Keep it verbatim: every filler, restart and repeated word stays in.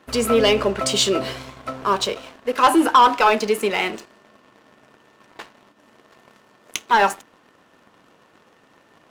Disneyland competition, Archie. The cousins aren't going to Disneyland. I asked